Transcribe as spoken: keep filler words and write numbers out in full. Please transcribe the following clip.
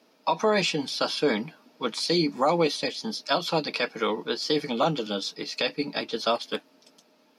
Operation Sassoon would see railway stations outside the capital receiving Londoners escaping a disaster.